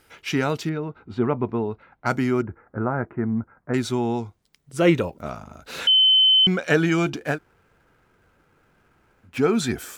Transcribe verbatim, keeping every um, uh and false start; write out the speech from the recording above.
Shealtiel, Zerubbabel, Abiud, Eliakim, Azor, Zadok, ah, Eliud, El- Joseph,